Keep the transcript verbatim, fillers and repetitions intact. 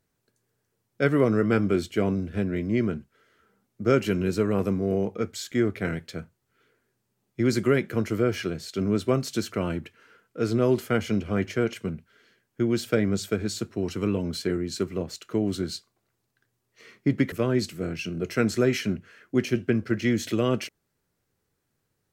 Everyone remembers John Henry Newman. Burgon is a rather more obscure character. He was a great controversialist and was once described as an old-fashioned high churchman who was famous for his support of a long series of lost causes. He'd become the revised version, the translation which had been produced largely.